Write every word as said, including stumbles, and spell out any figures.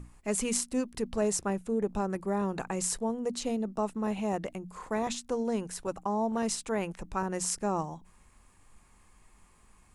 As he stooped to place my food upon the ground, I swung the chain above my head and crashed the lynx with all my strength upon his skull.